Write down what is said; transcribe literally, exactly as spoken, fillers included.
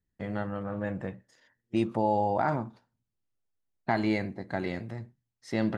Eh, no, normalmente. Tipo, ah, caliente, caliente. Siempre.